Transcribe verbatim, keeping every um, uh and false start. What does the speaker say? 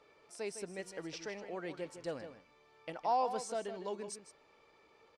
submits a restraining order against Dylan. And all of a sudden, Logan's